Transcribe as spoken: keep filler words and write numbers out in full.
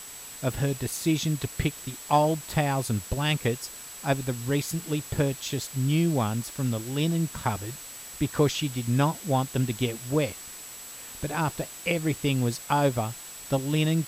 of her decision to pick the old towels and blankets over the recently purchased new ones from the linen cupboard because she did not want them to get wet. But after everything was over, the linen